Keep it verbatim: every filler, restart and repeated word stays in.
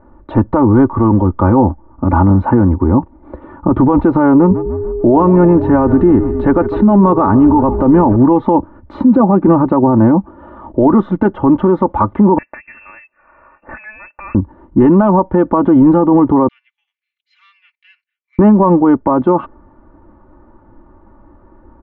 제 딸 왜 그런 걸까요? 라는 사연이고요. 두 번째 사연은 오 학년인 제 아들이 제가 친엄마가 아닌 것 같다며 울어서 친자 확인을 하자고 하네요. 어렸을 때 전철에서 박힌 것 같아요. 옛날 화폐에 빠져 인사동을 돌아다니고 은행 광고에 빠져